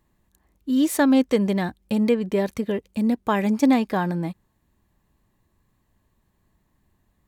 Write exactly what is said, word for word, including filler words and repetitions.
ഈ സമയത്തെന്തിനാ എൻറെ വിദ്യാർത്ഥികൾ എന്നെ പഴഞ്ചനായി കാണുന്നെ?